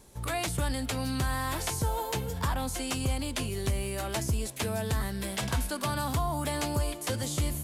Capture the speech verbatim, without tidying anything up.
Grace running through my soul, I don't see any delay. All I see is pure alignment. I'm still gonna hold and wait till the shift